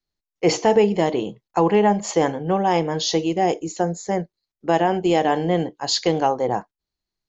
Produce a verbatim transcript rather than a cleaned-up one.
Eztabaidari aurrerantzean nola eman segida izan zen Barandiaranen azken galdera.